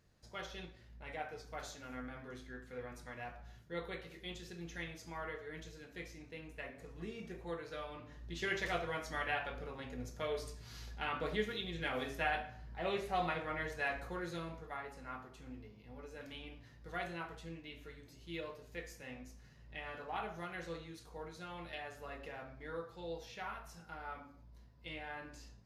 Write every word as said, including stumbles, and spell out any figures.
question. I got this question on our members group for the Run Smart app. Real quick, if you're interested in training smarter, if you're interested in fixing things that could lead to cortisone, be sure to check out the Run Smart app. I put a link in this post. Um, but here's what you need to know is that I always tell my runners that cortisone provides an opportunity. And what does that mean? It provides an opportunity for you to heal, to fix things. And a lot of runners will use cortisone as like a miracle shot. Um, and